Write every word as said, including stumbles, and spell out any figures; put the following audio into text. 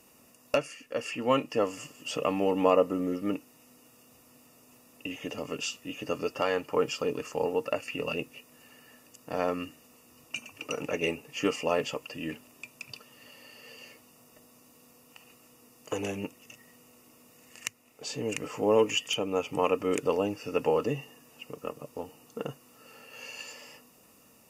if if you want to have sort of more marabou movement, you could have it. You could have the tie-in point slightly forward if you like. Um, but again, it's your fly. It's up to you. And then, same as before, I'll just trim this marabou at the length of the body. Let's make that a bit long. Yeah.